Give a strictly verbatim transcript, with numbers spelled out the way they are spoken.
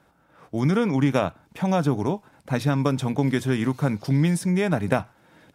오늘은 우리가 평화적으로 다시 한번 정권 교체를 이룩한 국민 승리의 날이다.